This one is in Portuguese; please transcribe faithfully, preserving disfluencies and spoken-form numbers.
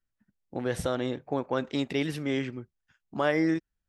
conversando em- com- com- entre eles mesmos. Mas